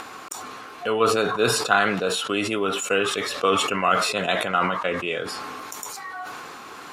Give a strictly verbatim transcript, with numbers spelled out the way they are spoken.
It was at this time that Sweezy was first exposed to Marxian economic ideas.